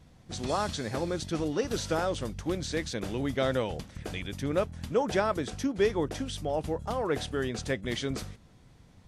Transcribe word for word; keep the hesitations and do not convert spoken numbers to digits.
Locks and helmets to the latest styles from Twin Six and Louis Garneau. Need a tune-up? No job is too big or too small for our experienced technicians.